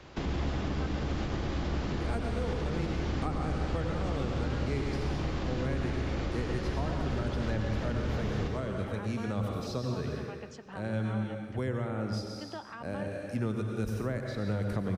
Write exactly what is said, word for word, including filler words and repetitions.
I don't know. I mean, I, I, Bernal is engaged already. It, it's hard to imagine them turning things around, I think, even after Sunday. Um, whereas, uh, you know, the, the threats are now coming